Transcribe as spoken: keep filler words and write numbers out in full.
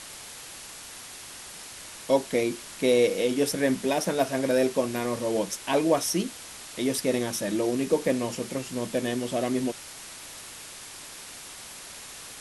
Ok, que ellos reemplazan la sangre de él con nanorobots. Algo así ellos quieren hacer. Lo único que nosotros no tenemos ahora mismo